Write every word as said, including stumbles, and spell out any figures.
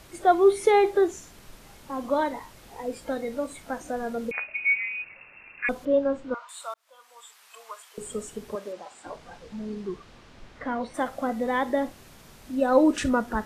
Estavam certas. Agora, a história não se passará na minha... Apenas nós só temos duas pessoas que poderão salvar o mundo. Calça Quadrada e a última patrulha.